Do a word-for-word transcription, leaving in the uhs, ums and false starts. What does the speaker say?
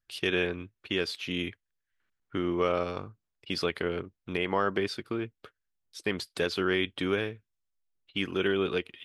kid in P S G who uh he's like a Neymar basically. His name's Desiree Doué. He literally like